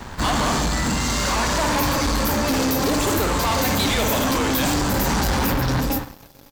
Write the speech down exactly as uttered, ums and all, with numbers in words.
Ama oturuyorum bazen geliyor bana böyle.